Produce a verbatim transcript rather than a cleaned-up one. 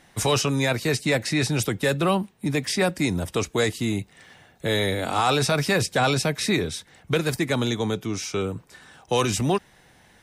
Εφόσον οι αρχές και οι αξίες είναι στο κέντρο, η δεξιά τι είναι? Αυτός που έχει ε, άλλες αρχές και άλλες αξίες. Μπερδευτήκαμε λίγο με τους ε, ορισμούς.